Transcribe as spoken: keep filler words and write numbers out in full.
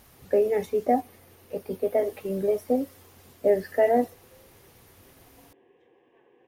Behin hasita, etiketak ingelesez, euskaraz...